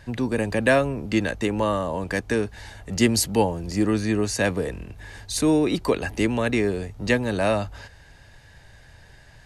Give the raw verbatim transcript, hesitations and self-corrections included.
Tu kadang-kadang dia nak tema orang kata James Bond zero zero seven. So ikutlah tema dia. Janganlah